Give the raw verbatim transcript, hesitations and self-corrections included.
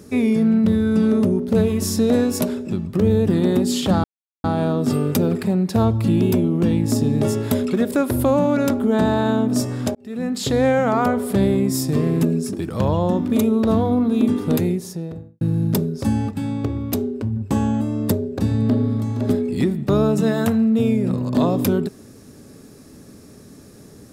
In new places, the British Isles or the Kentucky races. But if the photographs didn't share our faces, they'd all be lonely places. If Buzz and Neil offered